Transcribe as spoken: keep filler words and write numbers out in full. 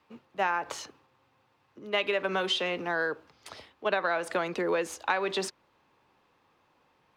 that negative emotion or whatever I was going through was I would just